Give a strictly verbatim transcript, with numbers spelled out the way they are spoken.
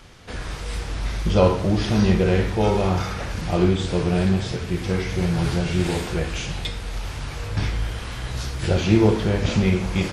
za otpuštanje grehova, ali u isto vreme se pričešćujemo za život večni. Za život večni i